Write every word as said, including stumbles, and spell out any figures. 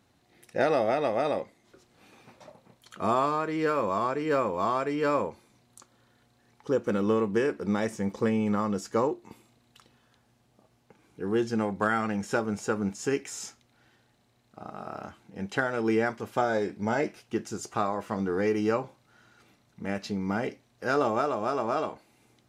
Hello, hello, hello. Audio, audio, audio. Clipping a little bit, but nice and clean on the scope. The original Browning seven seven six. Uh, internally amplified mic. Gets its power from the radio. Matching mic. Hello, hello, hello, hello.